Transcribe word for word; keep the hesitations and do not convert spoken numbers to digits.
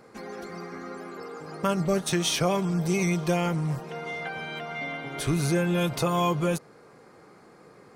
من با چشام دیدم تو زل تابستون